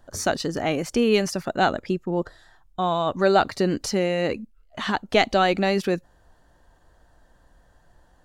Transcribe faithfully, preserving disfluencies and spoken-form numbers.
such as A S D and stuff like that, that people are reluctant to ha- get diagnosed with.